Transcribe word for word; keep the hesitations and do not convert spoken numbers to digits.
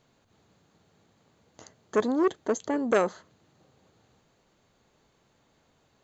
турнир по standoff